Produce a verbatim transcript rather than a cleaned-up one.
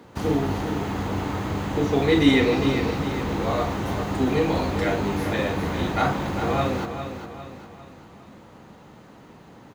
ครูคงไม่ดีบางทีบางทีผมว่าครูไม่เหมาะกับการมีแฟนอย่างนี้ปะ